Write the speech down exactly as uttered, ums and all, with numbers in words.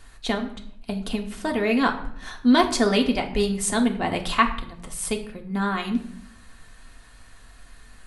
jumped, and came fluttering up, much elated at being summoned by the captain of the Sacred Nine.